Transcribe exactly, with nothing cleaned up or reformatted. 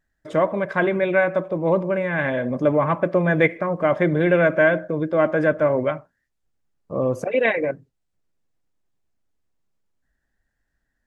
चौक में खाली मिल रहा है तब तो बहुत बढ़िया है। मतलब वहां पे तो मैं देखता हूँ काफी भीड़ रहता है, तो भी तो आता जाता होगा, तो सही रहेगा।